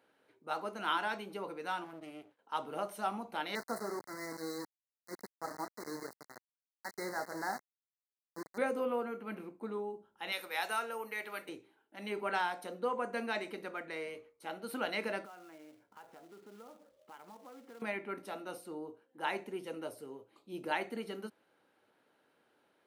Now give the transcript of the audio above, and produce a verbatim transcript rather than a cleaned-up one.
భగవంతుని ఆరాధించే ఒక విధానం ఉంది. ఆ బృహత్సాము తన యొక్క స్వరూపమేమి అంతేకాకుండా ఋగ్వేదంలో ఉన్నటువంటి రుక్కులు అనేక వేదాల్లో ఉండేటువంటి అన్నీ కూడా ఛందోబద్ధంగా లిఖించబడ్డాయి. ఛందస్సులు అనేక రకాలు ఉన్నాయి. ఆ ఛందస్సుల్లో పరమ పవిత్రమైనటువంటి ఛందస్సు గాయత్రి ఛందస్సు. ఈ గాయత్రి ఛందస్సు